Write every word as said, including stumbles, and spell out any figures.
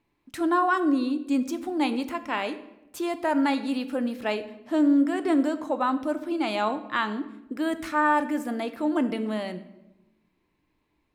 टुनआव आंनि दिन्थिफुंनायनि थाखाय थियेटार नायगिरिफोरनिफ्राय होंगो दोंगो खबामफोर फैनायाव आं गोथार गोजोन्नायखौ मोनदोंमोन।